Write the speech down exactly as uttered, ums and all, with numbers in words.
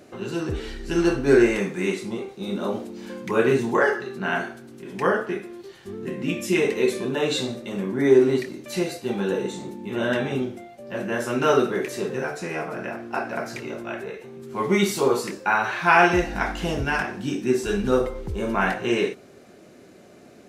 It's a, it's a little bit of investment, you know, but it's worth it now. It's worth it. The detailed explanation and the realistic test stimulation, you know what I mean? That, that's another great tip. Did I tell you about that? I did I tell you about that. For resources, I highly, I cannot get this enough in my head.